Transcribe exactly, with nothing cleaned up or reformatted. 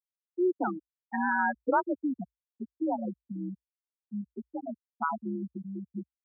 Então, a troca de que elas, o que elas fazem,